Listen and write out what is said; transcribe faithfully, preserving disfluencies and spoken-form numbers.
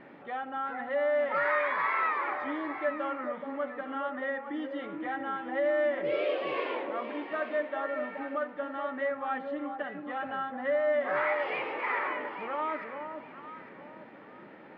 क्या नाम है? चीन के दारुल हुकूमत का नाम है बीजिंग। क्या नाम है? अमेरिका के दारुल हुकूमत का नाम है वाशिंगटन। क्या नाम है? फ्रांस